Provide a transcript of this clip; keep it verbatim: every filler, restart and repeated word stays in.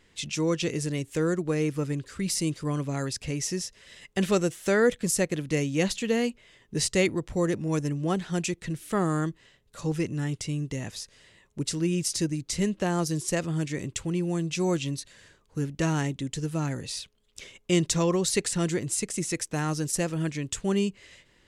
Georgia is in a third wave of increasing coronavirus cases, and for the third consecutive day yesterday, the state reported more than one hundred confirmed COVID nineteen deaths, which leads to the ten thousand seven hundred twenty-one Georgians who have died due to the virus. In total, six hundred sixty-six thousand seven hundred twenty